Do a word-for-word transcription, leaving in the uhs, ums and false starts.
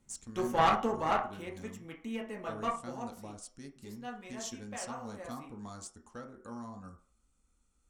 ਤੂਫਾਨ ਤੋਂ ਬਾਅਦ ਖੇਤ ਵਿੱਚ ਮਿੱਟੀ ਅਤੇ ਮਲਬਾ ਬਹੁਤ ਸੀ, ਜਿਸ ਨਾਲ ਮੇਰਾ ਜੀ ਭੈੜਾ ਹੋ ਰਿਹਾ ਸੀ।